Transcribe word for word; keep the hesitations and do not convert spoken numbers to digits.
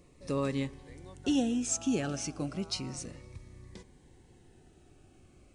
Vitória, e eis que ela se concretiza.